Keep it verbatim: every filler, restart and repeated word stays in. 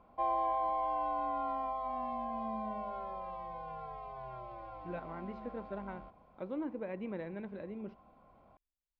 لا، ما عنديش فكره بصراحه. اظن هتبقى قديمه لان انا في القديم مش